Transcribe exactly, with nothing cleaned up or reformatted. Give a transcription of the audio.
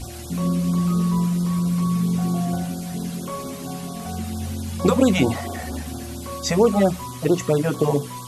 Добрый день! Сегодня речь пойдет о